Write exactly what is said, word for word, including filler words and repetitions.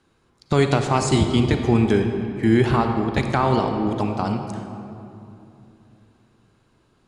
對突發事件的判斷與客戶的交流互動等